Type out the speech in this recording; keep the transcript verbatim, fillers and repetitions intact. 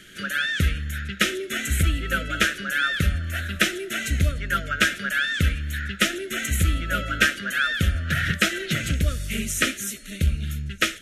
What I see. Tell me what you see. You know I like what I want. Tell me what you want. You know I like what I see. Tell me what you see. You know I like what I want. Tell me what you want. Hey, sexy thing.